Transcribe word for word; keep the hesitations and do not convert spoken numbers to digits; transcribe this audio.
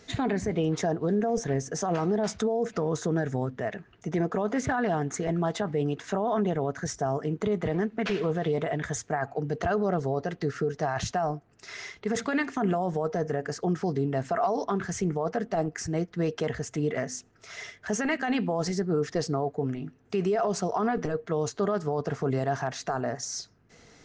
van residente in Oendalsrus is al langer as twaalf dae sonder water. Die Demokratiese Alliansie in Matjhabeng het vrae aan die raad gestel en tree dringend met die owerhede in gesprek om betroubare watertoevoer te herstel. Die verskoning van lae waterdruk is onvoldoende, veral aangesien watertanks net twee keer gestuur is. Gesinne kan nie basiese behoeftes nakom nie. Die D A sal aanhou druk plaas totdat water volledig herstel is.